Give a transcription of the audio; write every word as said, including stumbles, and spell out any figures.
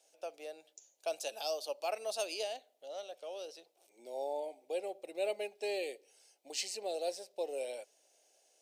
también cancelados. Opar no sabía, ¿eh? ¿Verdad? Le acabo de decir. No, bueno, primeramente, muchísimas gracias por... Eh,